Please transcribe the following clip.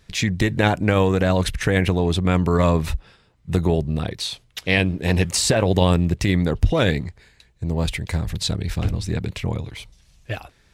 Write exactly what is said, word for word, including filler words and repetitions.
You did not know that Alex Pietrangelo was a member of the Golden Knights and, and had settled on the team they're playing in the Western Conference semifinals, the Edmonton Oilers. Yeah.